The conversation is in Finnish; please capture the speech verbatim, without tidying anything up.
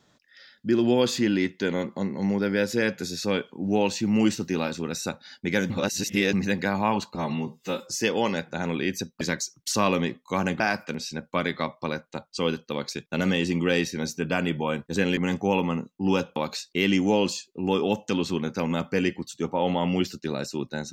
Bill Walshiin liittyen on, on, on muuten vielä se, että se soi Walshin muistotilaisuudessa, mikä nyt klassisesti ei mitenkään hauskaa, mutta se on, että hän oli itse lisäksi psalmi kahden päättänyt sinne pari kappaletta soitettavaksi, tämän Amazing Grace ja sitten Danny Boyn, ja sen oli kolman luettavaksi. Eli Walsh loi ottelusuunnitelmaa ja pelikutsut jopa omaan muistotilaisuuteensa.